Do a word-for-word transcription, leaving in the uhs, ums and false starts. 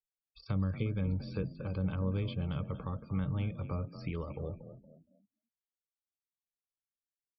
Summer Haven sits at an elevation of approximately above sea level.